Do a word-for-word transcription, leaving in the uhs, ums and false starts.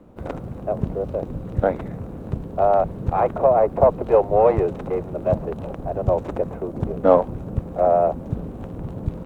That was terrific. Thank you. Uh, I, call, I talked to Bill Moyers, gave him the message. I don't know if he got through to you. No. Uh,